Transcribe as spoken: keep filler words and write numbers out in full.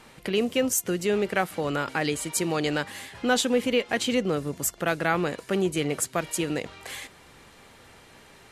Климкин, в студию микрофона Олеся Тимонина. В нашем эфире очередной выпуск программы «Понедельник спортивный».